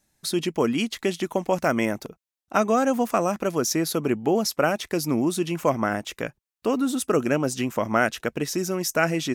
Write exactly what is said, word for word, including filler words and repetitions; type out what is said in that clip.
curso de políticas de comportamento. Agora eu vou falar para você sobre boas práticas no uso de informática. Todos os programas de informática precisam estar registrados